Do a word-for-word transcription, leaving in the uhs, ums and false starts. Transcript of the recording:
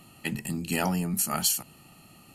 and gallium phosphide.